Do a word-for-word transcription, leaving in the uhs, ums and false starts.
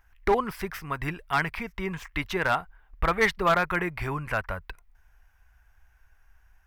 Tone six मधील आणखी तीन स्टिचेरा प्रवेशद्वाराकडे घेऊन जातात.